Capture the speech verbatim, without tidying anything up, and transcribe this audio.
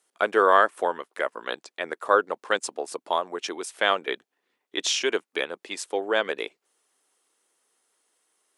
Under our form of government and the cardinal principles upon which it was founded, it should have been a peaceful remedy.